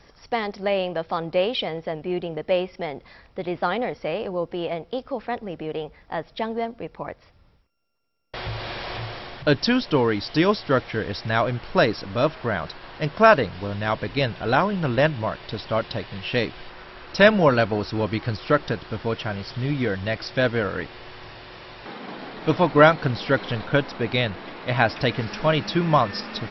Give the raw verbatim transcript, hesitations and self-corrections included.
spent laying the foundations and building the basement. The designers say it will be an eco-friendly building, as Zhang Yuan reports. A two-story steel structure is now in place above ground, and cladding will now begin, allowing the landmark to start taking shape. Ten more levels will be constructed before Chinese New Year next February. Before ground construction could begin, it has taken twenty-two months to